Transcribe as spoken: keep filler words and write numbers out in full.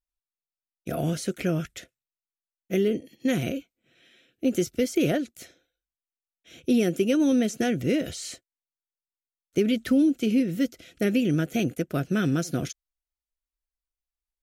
Ja, såklart. Eller nej, inte speciellt. Egentligen var hon mest nervös. Det blev tomt i huvudet när Vilma tänkte på att mamma snart